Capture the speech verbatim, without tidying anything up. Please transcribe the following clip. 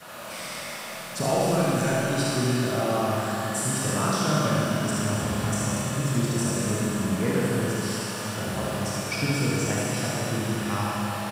Zur Aufräumung kann ich den, äh, jetzt nicht der Maßstab, weil ich das Thema Podcast auch nicht wichtig, das heißt, ich werde mehr dafür, dass ich den Podcast unterstütze. Das heißt, ich habe natürlich ein paar